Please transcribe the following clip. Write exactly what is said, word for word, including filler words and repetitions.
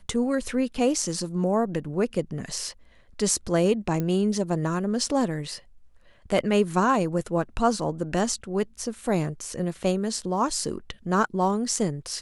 two or three cases of morbid wickedness, displayed by means of anonymous letters, that may vie with what puzzled the best wits of France in a famous lawsuit not long since.